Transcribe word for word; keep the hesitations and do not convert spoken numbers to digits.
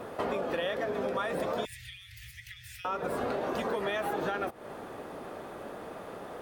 Entrega com mais de quinze quilômetros de calçadas que começam já na